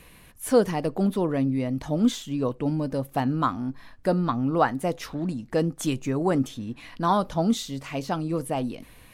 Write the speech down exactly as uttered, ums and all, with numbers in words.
侧台的工作人员同时有多么的繁忙跟忙乱，在处理跟解决问题，然后同时台上又在演。